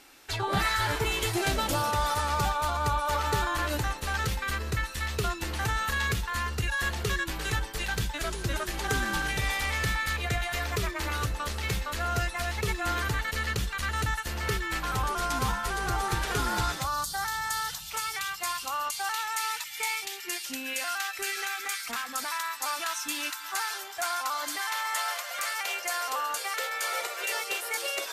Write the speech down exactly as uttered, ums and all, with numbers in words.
本当の愛情が